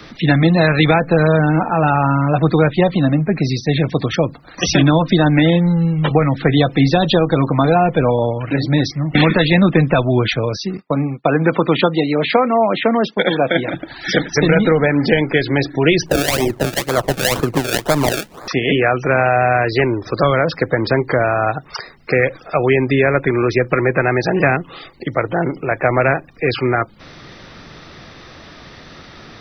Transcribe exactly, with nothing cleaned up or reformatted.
Finalment he arribat a la, a la fotografia finalment perquè existeix el Photoshop. Si no, finalment, bueno, faria paisatge, que és el que m'agrada, però res més, no? Molta gent ho té tabú, això. Sí, quan parlem de Photoshop ja diu, això no, això no és fotografia. Sempre Tenia... trobem gent que és més purista i pensa que la foto ha sortit de la càmera. Sí, i altra gent, fotògrafs, que pensen que que avui en dia la tecnologia et permet anar més enllà i per tant la càmera és una